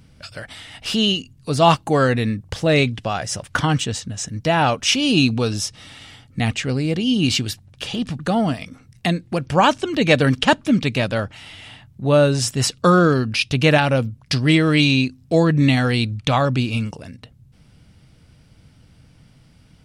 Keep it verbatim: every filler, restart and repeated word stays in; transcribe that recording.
other. He was awkward and plagued by self-consciousness and doubt. She was naturally at ease. She was capable of going. And what brought them together and kept them together was this urge to get out of dreary, ordinary Derby, England.